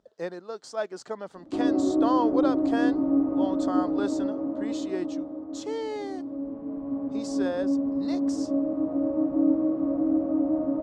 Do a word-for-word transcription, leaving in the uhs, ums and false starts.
And it looks like it's coming from Ken Stone. What up, Ken? Long time listener. Appreciate you. Cheers. He says, Knicks.